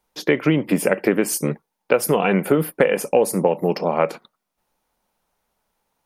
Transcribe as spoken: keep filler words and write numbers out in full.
der Greenpeace-Aktivisten, das nur einen fünf P S Außenbordmotor hat.